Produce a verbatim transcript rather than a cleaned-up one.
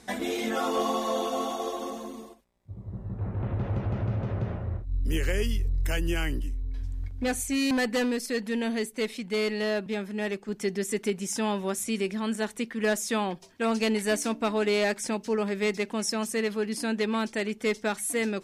Mireille Kanyangi. Merci madame, monsieur de nous rester fidèles. Bienvenue à l'écoute de cette édition. Voici les grandes articulations. L'organisation Parole et Action pour le réveil des consciences et l'évolution des mentalités par S E M